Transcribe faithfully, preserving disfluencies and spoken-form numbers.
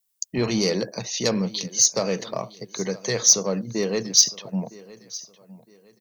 Uriel affirme qu'il disparaîtra et que la Terre sera libérée de ses tourments.